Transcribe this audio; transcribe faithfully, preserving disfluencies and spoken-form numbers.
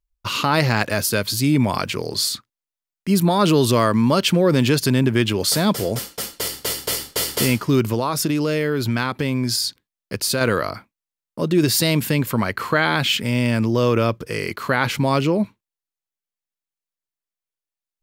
hi-hat S F Z modules. These modules are much more than just an individual sample. They include velocity layers, mappings, et cetera. I'll do the same thing for my crash and load up a crash module.